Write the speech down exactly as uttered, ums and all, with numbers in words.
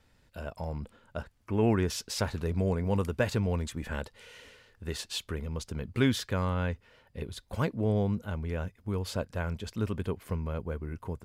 uh, on a glorious Saturday morning, one of the better mornings we've had this spring, I must admit. Blue sky, it was quite warm, and we uh, we all sat down just a little bit up from uh, where we record